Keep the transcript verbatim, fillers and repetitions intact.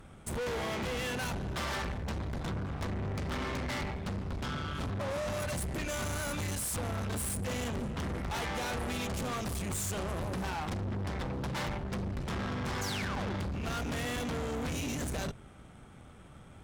Somehow my memories got